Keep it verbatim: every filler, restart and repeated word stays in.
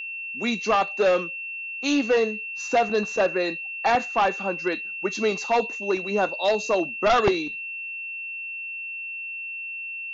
we dropped them even seven and seven at five hundred, which means hopefully we have also buried